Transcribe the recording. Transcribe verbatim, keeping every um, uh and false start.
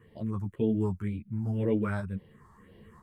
and Liverpool will be more aware than